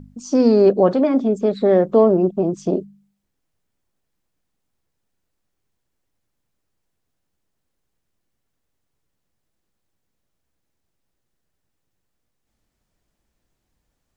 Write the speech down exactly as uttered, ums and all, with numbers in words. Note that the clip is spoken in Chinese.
气，我这边天气是多云天气。